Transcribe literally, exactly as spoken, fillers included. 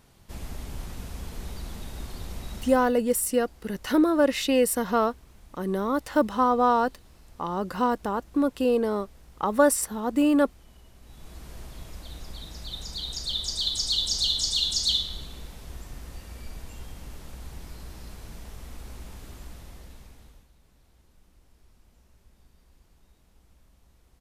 विद्यालयस्य प्रथमवर्षे सः अनाथभावात् आघातात्मकेन अवसादेन